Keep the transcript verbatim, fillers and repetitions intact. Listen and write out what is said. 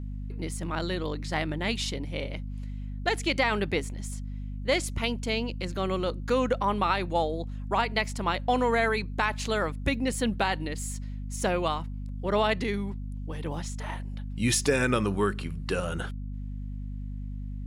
in my little examination here. Let's get down to business. This painting is going to look good on my wall, right next to my honorary Bachelor of Bigness and Badness. So, uh, what do I do? Where do I stand? You stand on the work you've done.